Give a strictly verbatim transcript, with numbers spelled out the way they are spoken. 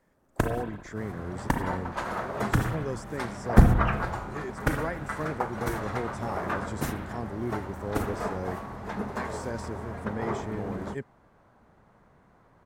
quality trainers, and it's just one of those things. It's like it's been right in front of everybody the whole time. It's just been convoluted with all this like excessive information. It